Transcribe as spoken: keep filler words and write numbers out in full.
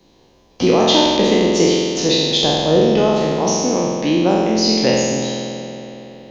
Die Ortschaft befindet sich zwischen Stadtoldendorf im Osten und Bevern im Südwesten.